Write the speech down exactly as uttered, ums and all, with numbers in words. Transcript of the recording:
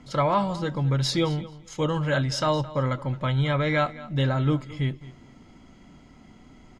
Los trabajos de conversión fueron realizados por la compañía Vega de la Lockheed.